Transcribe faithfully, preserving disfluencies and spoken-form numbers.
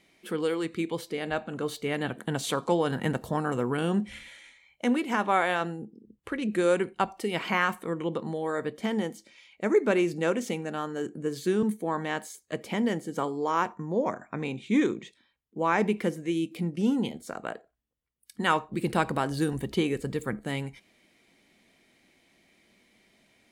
where literally people stand up and go stand in a, in a circle in, in the corner of the room. And we'd have our um, pretty good, up to a half or a little bit more of attendance. Everybody's noticing that on the, the Zoom formats, attendance is a lot more. I mean, huge. Why? Because of the convenience of it. Now, we can talk about Zoom fatigue. It's a different thing.